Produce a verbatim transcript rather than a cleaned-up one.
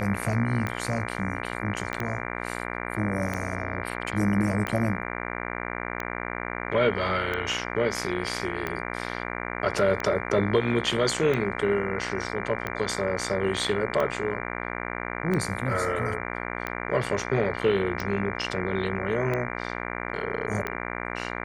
t'as une famille et tout ça qui, qui compte sur toi. Faut, euh, faut que tu donnes le meilleur de toi-même. Ouais, bah, euh, je- ouais, c'est, c'est... Ah, t'as, t'as, t'as de bonnes motivations, donc euh, je, je vois pas pourquoi ça, ça réussirait pas, tu vois. Oui, c'est clair, c'est clair. Euh, ouais, franchement, après, euh, du moment que tu t'en donnes les moyens, euh, Ouais.